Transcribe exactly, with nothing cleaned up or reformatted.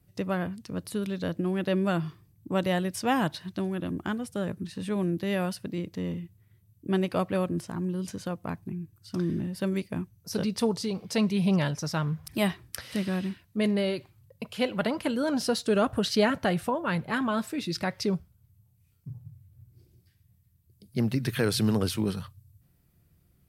det var, det var tydeligt, at nogle af dem var, hvor det er lidt svært, nogle af dem andre steder i organisationen, det er også fordi, det, man ikke oplever den samme ledelsesopbakning, som, øh, som vi gør. Så, så de to ting, ting, de hænger altså sammen? Ja, det gør det. Men øh, Kjeld, hvordan kan lederne så støtte op hos jer, der i forvejen er meget fysisk aktiv? Jamen det, det kræver simpelthen ressourcer.